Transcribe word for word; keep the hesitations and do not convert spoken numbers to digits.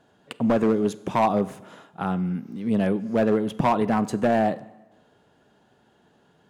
and whether it was part of, um, you know, whether it was partly down to their